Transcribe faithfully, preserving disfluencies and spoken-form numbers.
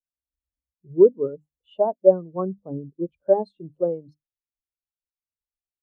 Woodworth shot down one plane, which crashed in flames.